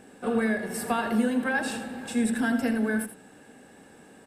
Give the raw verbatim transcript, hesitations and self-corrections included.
Aware spot healing brush, choose content aware.